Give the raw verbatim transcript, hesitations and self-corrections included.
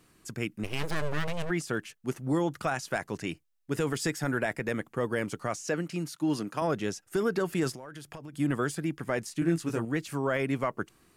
Participate in hands-on learning and research with world-class faculty. With over six hundred academic programs across seventeen schools and colleges, Philadelphia's largest public university provides students with a rich variety of opportunities.